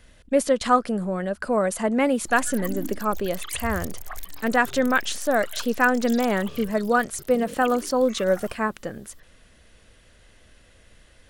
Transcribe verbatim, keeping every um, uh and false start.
Mister Tulkinghorn, of course, had many specimens of the copyist's hand, and after much search he found a man who had once been a fellow soldier of the captain's.